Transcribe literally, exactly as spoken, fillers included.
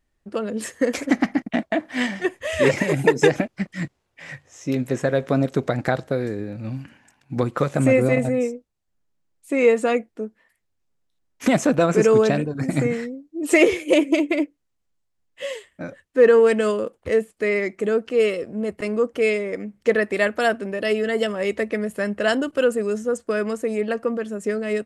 McDonald's. Sí, o sea, sí, empezar a poner tu pancarta de, ¿no? Boicota Sí, sí, McDonald's. sí. Sí, exacto. Eso estamos Pero bueno, escuchando. sí, sí. Pero bueno, este, creo que me tengo que, que retirar para atender ahí una llamadita que me está entrando, pero si gustas podemos seguir la conversación ahí